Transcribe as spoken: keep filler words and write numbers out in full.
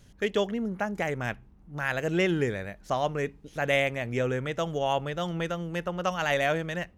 เฮ้ยโจ๊กนี่มึงตั้งใจมามาแล้วก็เล่นเลยแหละเนี่ยซ้อมเลยแสดงอย่างเดียวเลยไม่ต้องวอร์มไม่ต้องไม่ต้องไม่ต้องไม่ต้องอะไรแล้วใช่ไหมเนี่ย